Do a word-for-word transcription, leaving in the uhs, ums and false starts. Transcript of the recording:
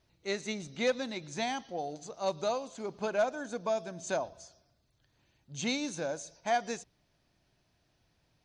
is he's given examples of those who have put others above themselves. Jesus had this